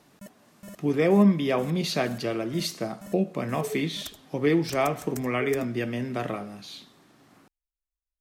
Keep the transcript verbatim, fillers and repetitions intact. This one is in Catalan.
Podeu enviar un missatge a la llista OpenOffice o bé usar el formulari d'enviament d'errades.